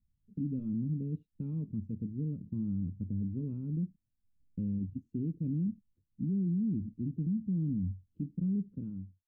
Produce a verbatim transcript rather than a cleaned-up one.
lida lá no Nordeste e tal, com a, seca desola, com, a, com a terra desolada, é, de seca, né? E aí ele teve um plano que, para lucrar